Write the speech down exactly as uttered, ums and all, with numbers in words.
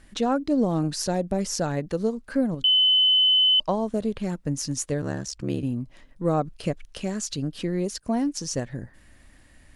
jogged along side by side the Little Colonel. All that had happened since their last meeting. Rob kept casting curious glances at her.